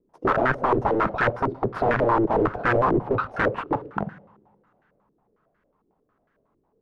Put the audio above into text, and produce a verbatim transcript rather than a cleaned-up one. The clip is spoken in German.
Die Auswahl seiner Praxisbezüge waren dann Trainer und Fachzeitschriften.